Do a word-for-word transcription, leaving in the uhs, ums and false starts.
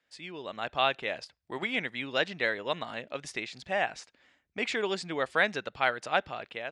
C U Alumni Podcast, where we interview legendary alumni of the station's past. Make sure to listen to our friends at the Pirates Eye Podcast